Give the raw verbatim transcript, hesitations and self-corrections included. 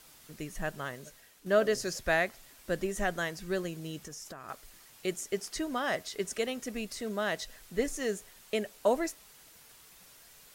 these headlines. No disrespect, but these headlines really need to stop. It's it's too much. It's getting to be too much. This is in over